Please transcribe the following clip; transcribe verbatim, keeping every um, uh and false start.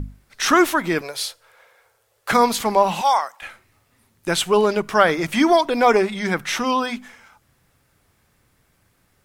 True forgiveness comes from a heart that's willing to pray. If you want to know that you have truly